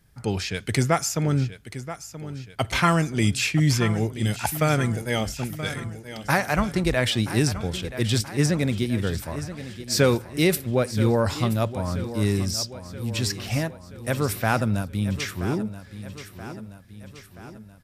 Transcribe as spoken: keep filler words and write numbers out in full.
bullshit, because that's someone bullshit, because that's someone bullshit, apparently choosing apparently or you know choosing affirming that they are something. I, I don't think it actually is bullshit. It just isn't going to get you very far. So if what you're hung up on is you just can't ever fathom that being true,